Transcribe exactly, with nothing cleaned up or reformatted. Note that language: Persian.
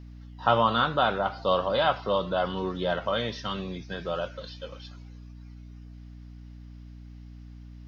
توانند بر رفتارهای افراد در مرورگرهایشان نیز نظارت داشته باشند.